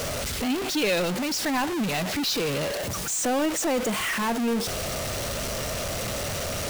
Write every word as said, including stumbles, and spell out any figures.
Thank you. Thanks for having me. I appreciate it. So excited to have you here.